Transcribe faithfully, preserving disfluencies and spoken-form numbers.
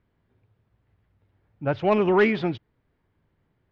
That's one of the reasons